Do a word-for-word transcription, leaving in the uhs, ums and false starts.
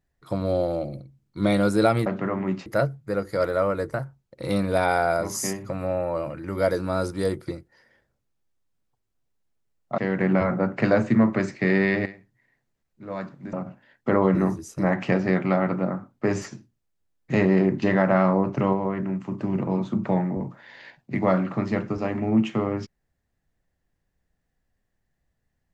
como menos de la Pero muy chido. mitad de lo que vale la boleta en Ok, las como lugares más V I P. chévere, la verdad, qué lástima pues que lo hayan dejado. Pero Sí, sí, bueno, sí. nada que hacer, la verdad. Pues eh, llegará otro en un futuro, supongo. Igual conciertos hay muchos.